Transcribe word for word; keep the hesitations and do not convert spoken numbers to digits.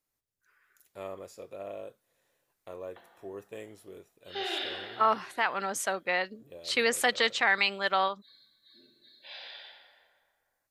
Um, I saw that. I liked Poor Things with Emma Stone. Oh, that one was so good. Yeah, She I was like such a that one. charming little